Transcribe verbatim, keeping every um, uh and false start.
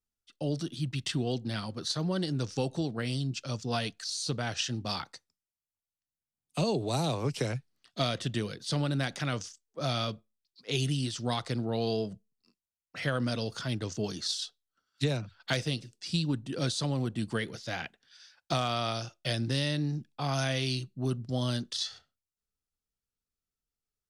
old, he'd be too old now, but someone in the vocal range of like Sebastian Bach. Oh, wow. Okay. Uh, to do it. Someone in that kind of uh, eighties rock and roll, hair metal kind of voice. Yeah. I think he would, uh, someone would do great with that. Uh, and then I would want,